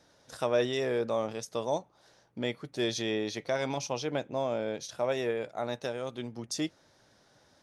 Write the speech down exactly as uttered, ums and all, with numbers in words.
travailler euh, dans un restaurant. Mais écoute, euh, j'ai, j'ai carrément changé maintenant. Euh, je travaille euh, à l'intérieur d'une boutique.